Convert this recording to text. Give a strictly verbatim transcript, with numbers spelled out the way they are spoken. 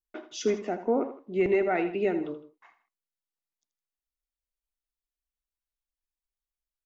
Suitzako Geneva hirian du.